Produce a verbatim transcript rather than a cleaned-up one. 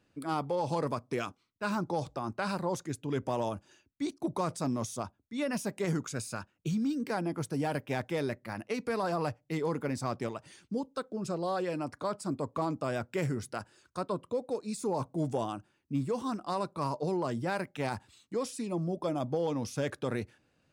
ää, Bo Horvattia tähän kohtaan, tähän roskistulipaloon, pikkukatsannossa, pienessä kehyksessä, ei minkäännäköistä järkeä kellekään, ei pelaajalle, ei organisaatiolle, mutta kun sä laajennat katsantokantaa ja kehystä, katot koko isoa kuvaan, niin johan alkaa olla järkeä, jos siinä on mukana bonussektori,